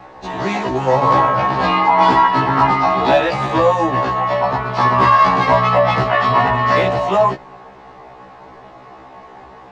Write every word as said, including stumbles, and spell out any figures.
Real warm. Let it flow. It flows.